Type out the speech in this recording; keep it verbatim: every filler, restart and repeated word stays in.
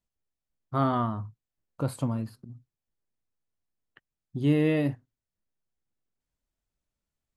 हाँ, कस्टमाइज। ये